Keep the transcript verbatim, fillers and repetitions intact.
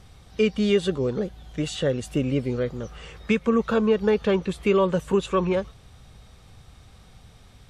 eighty years ago, and like this child is still living right now. People who come here at night trying to steal all the fruits from here.